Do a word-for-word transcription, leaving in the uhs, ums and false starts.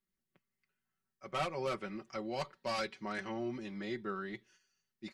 About eleven I walked by to my home in Maybury because